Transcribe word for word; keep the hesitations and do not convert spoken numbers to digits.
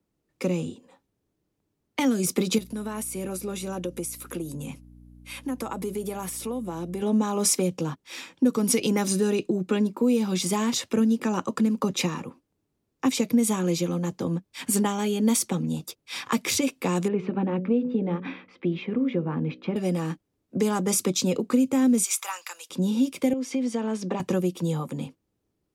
Crane. Eloise Bridgertonová si rozložila dopis v klíně. Na to, aby viděla slova, bylo málo světla. Dokonce i navzdory úplňku, jehož zář pronikala oknem kočáru. Avšak nezáleželo na tom, znala je nazpaměť a křehká vylisovaná květina, spíš růžová než červená, byla bezpečně ukrytá mezi stránkami knihy, kterou si vzala z bratrovy knihovny.